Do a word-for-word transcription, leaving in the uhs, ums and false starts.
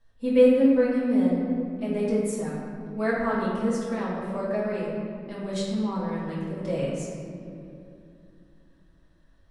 He bade them bring him in, and they did so, whereupon he kissed ground before Gharib, and wished him honor and length of days.